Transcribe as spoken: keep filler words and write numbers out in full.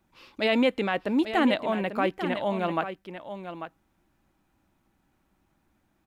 Mä jäin miettimään, että mitä ne on ne kaikki ne ongelmat.